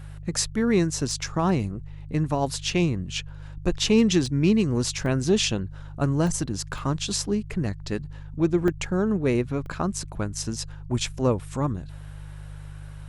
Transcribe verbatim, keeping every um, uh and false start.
Experience as trying involves change, but change is meaningless transition unless it is consciously connected with the return wave of consequences which flow from it.